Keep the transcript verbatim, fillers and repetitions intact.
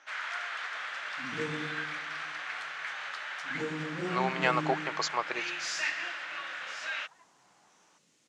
Ну, у меня на кухне посмотреть.